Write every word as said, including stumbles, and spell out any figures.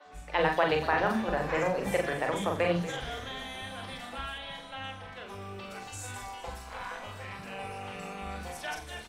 a la cual le pagan por hacer un, interpretar un papel.